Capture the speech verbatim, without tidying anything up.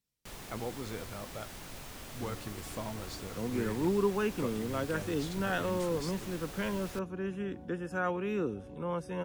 And what was it about that working with farmers that gonna get a rude awakening? Like I said, you're not uh, mentally preparing yourself for this shit. This is how it is. You know what I'm saying?